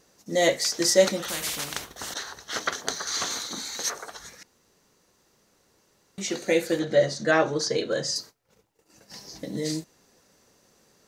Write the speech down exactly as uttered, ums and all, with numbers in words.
Next, the second question. We should pray for the best. God will save us. And then